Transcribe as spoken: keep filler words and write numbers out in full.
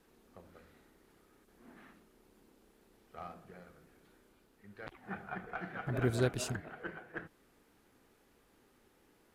अब्बा रात ग्यारह बजे इंटर। Говорю в записи.